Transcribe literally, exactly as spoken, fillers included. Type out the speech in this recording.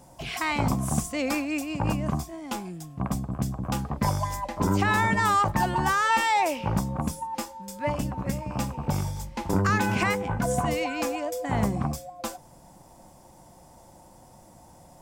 Can't see a thing. Turn off the lights, baby. I can't see a thing.